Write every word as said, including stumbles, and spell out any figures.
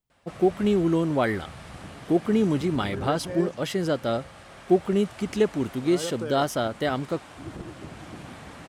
कोंकणी उलोवन वाडलां. कोंकणी म्हजी मायभास पूण अशें जाता, कोंकणींत कितले पुर्तुगेज शब्द आसा ते आमकां